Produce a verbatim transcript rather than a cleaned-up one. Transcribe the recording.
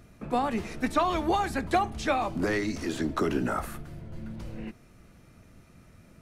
Body. That's all it was, a dump job. They isn't good enough.